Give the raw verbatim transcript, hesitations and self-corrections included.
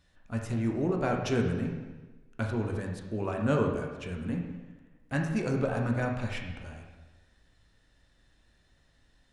I tell you all about Germany, at all events all I know about Germany, and the Oberammergau Passion Play.